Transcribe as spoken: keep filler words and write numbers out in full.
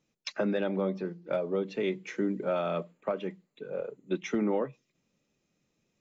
and then I'm going to uh, rotate true uh, project uh, the true north.